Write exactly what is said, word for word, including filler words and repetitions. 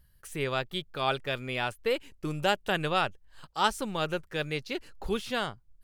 ग्राह्‌क सेवा गी काल करने आस्तै तुं'दा धन्नवाद। अस मदद करने च खुश आं।